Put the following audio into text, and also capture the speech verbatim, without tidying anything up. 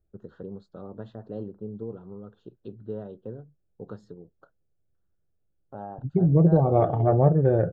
بتخليه مستوى بشع، هتلاقي الاتنين دول عملوا لك شيء إبداعي كده وكسبوك. ف... أكيد فأنت برضو على على مر